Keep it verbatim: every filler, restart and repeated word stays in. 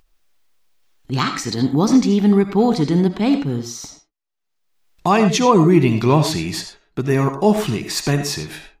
The accident wasn't even reported in the papers. I enjoy reading glossies, but they are awfully expensive.